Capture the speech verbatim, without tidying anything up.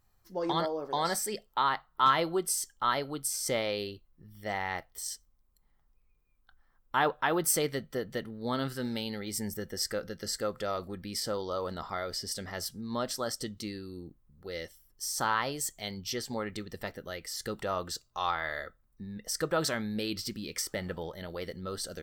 while you On, mull over this. Honestly, I I would I would say that I I would say that, that that one of the main reasons that the scope that the scope dog would be so low in the Haro system has much less to do with size and just more to do with the fact that like scope dogs are scope dogs are made to be expendable in a way that most other